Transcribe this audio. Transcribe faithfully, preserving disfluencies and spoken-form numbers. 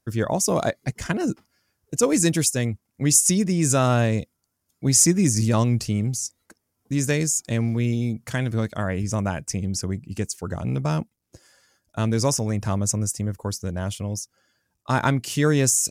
here. Also, I, I kind of, it's always interesting. We see these, uh, we see these young teams these days, and we kind of go like, all right, he's on that team, so we, he gets forgotten about. Um, there's also Lane Thomas on this team, of course, the Nationals. I, I'm curious